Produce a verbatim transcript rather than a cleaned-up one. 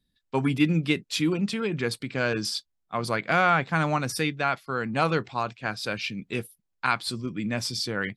but we didn't get too into it just because I was like, ah, I kind of want to save that for another podcast session if absolutely necessary.